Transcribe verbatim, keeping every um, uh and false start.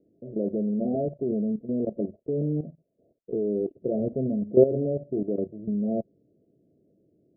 Las dominadas que vienen como la calistenia, eh, trabajo con mancuernas, pues ya eso es más